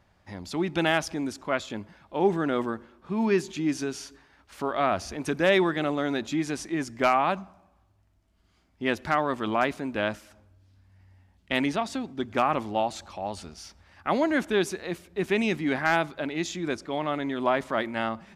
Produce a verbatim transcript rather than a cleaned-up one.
him. So we've been asking this question over and over, who is Jesus for us? And today we're going to learn that Jesus is God. He has power over life and death. And he's also the God of lost causes. I wonder if there's if, if any of you have an issue that's going on in your life right now